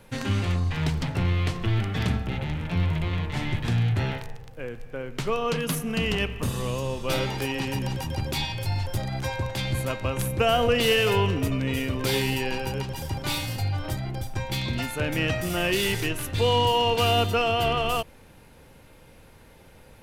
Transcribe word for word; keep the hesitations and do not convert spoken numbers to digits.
Это горестные проводы, запоздалые, унылые, незаметно и без повода.